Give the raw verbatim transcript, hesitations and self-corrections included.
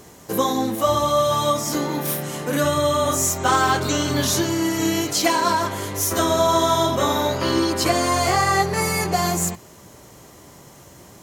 Wąwozów rozpadlin życia, z Tobą idziemy bez